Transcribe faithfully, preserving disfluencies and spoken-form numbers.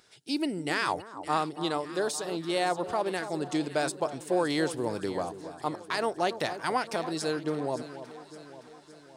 Even now, um, you know, they're saying, yeah, we're probably not going to do the best, but in four years we're going to do well. Um, I don't like that. I want companies that are doing well